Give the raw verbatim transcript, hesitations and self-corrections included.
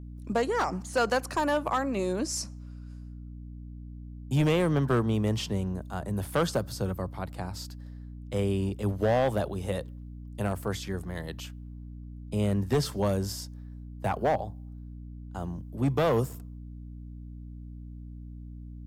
but yeah, so that's kind of our news. You may remember me mentioning uh, in the first episode of our podcast a a wall that we hit in our first year of marriage. And this was that wall. Um, we both